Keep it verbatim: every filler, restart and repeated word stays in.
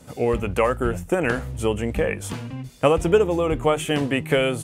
or the darker, thinner Zildjian Ks? Now that's a bit of a loaded question because